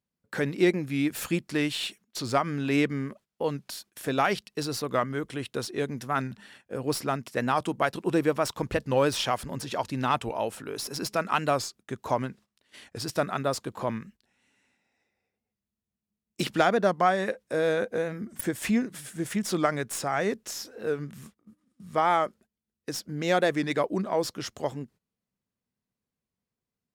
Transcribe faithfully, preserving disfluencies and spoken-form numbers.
können irgendwie friedlich zusammenleben. Und vielleicht ist es sogar möglich, dass irgendwann äh, Russland der NATO beitritt oder wir was komplett Neues schaffen und sich auch die NATO auflöst. Es ist dann anders gekommen. Es ist dann anders gekommen. Ich bleibe dabei, äh, äh, für, viel, für viel zu lange Zeit äh, war es mehr oder weniger unausgesprochen